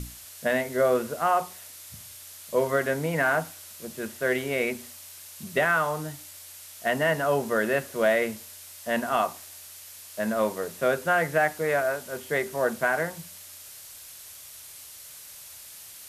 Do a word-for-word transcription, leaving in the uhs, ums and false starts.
Then it goes up over to Minas, which is thirty-eight, down, and then over this way, and up, and over. So it's not exactly a, a straightforward pattern.